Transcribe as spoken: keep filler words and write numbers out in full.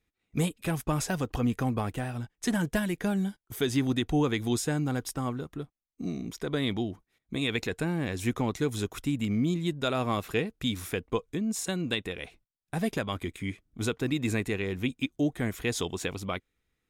Mais quand vous pensez à votre premier compte bancaire, tu sais, dans le temps à l'école, là, vous faisiez vos dépôts avec vos scènes dans la petite enveloppe. Là. Hum, c'était bien beau. Mais avec le temps, ce vieux compte-là vous a coûté des milliers de dollars en frais, puis vous ne faites pas une scène d'intérêt. Avec la Banque Q, vous obtenez des intérêts élevés et aucun frais sur vos services bancaires.